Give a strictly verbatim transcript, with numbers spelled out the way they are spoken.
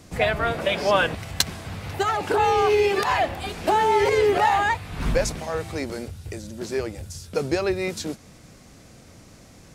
Camera, take one. So Cleveland! Cleveland! The best part of Cleveland is resilience. The ability to